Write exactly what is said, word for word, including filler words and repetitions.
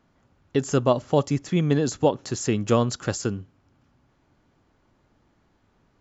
It's about forty-three minutes' walk to Saint John's Crescent.